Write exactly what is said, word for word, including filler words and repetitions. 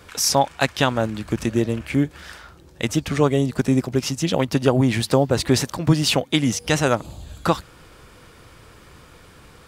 sans Ackermann du côté des L N Q. Est-il toujours gagné du côté des Complexity? J'ai envie de te dire oui, justement, parce que cette composition Elise, Kassadin, Cork